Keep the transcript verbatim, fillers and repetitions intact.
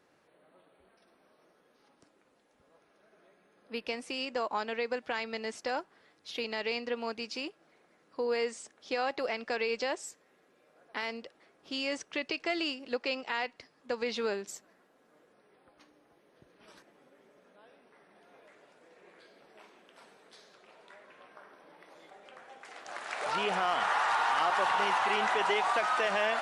We can see the Honorable Prime Minister, Shri Narendra Modi ji, who is here to encourage us, and he is critically looking at the visuals. जी हाँ, आप अपनी screen पे देख सकते हैं